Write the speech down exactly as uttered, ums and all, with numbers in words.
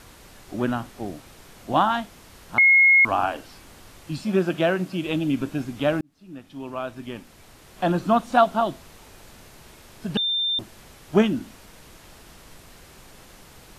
We're not full. Why? I rise. You see, there's a guaranteed enemy, but there's a guarantee that you will rise again. And it's not self-help. It's a win.